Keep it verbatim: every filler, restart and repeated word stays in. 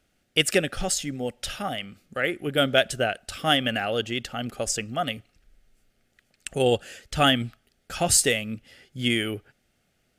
it's going to cost you more time, right? We're going back to that time analogy, time costing money, or time costing you